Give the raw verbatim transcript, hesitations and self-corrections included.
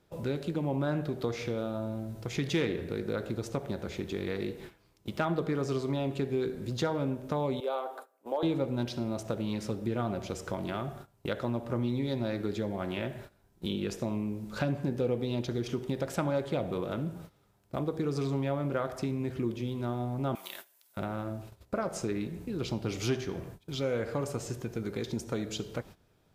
Do jakiego momentu to się, to się dzieje, do, do jakiego stopnia to się dzieje. I, i tam dopiero zrozumiałem, kiedy widziałem to, jak moje wewnętrzne nastawienie jest odbierane przez konia, jak ono promieniuje na jego działanie i jest on chętny do robienia czegoś lub nie, tak samo jak ja byłem. Tam dopiero zrozumiałem reakcję innych ludzi na, na mnie w pracy i zresztą też w życiu, że Horse Assisted Education stoi przed takim